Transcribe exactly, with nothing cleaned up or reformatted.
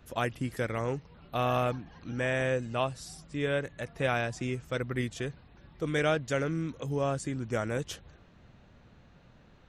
I T कर रहा हूँ। uh, मैं लास्ट ईयर इत्थे आया सी फरवरी च, तो मेरा जन्म हुआ सी लुधियाना च।